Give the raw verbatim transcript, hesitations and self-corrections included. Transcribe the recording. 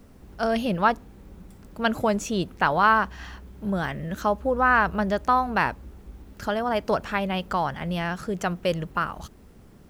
เออเห็นว่ามันควรฉีดแต่ว่าเหมือนเขาพูดว่ามันจะต้องแบบเขาเรียกว่าอะไรตรวจภายในก่อนอันเนี้ยคือจำเป็นหรือเปล่า